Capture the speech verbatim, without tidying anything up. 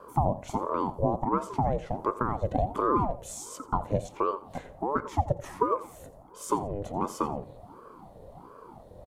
For time while the restoration provided a glimpse of history, much of the truth seemed missing.